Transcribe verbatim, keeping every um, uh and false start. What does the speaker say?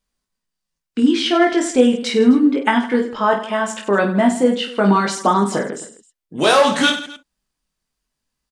Be sure to stay tuned after the podcast for a message from our sponsors. Well, good...